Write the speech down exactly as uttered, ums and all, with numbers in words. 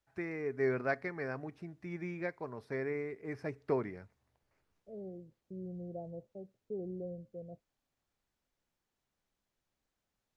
De, de verdad que me da mucha intriga conocer eh, esa historia. Eh, sí, mira, me fue excelente, no